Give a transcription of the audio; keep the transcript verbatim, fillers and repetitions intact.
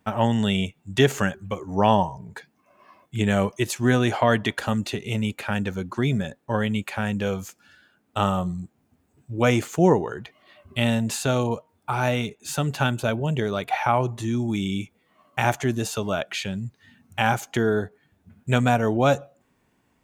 not only different, but wrong. You know, it's really hard to come to any kind of agreement or any kind of um, way forward. And so I sometimes I wonder, like, how do we, after this election, after no matter what